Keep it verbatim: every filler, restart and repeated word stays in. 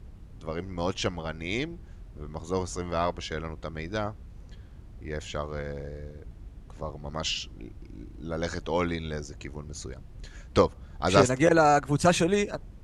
דברים מאוד שמרניים, ובמחזור עשרים וארבע שיהיה לנו את המידע, יהיה אפשר uh, כבר ממש ללכת all in לאיזה כיוון מסוים. טוב, אז... כשנגיע אז... לקבוצה שלי,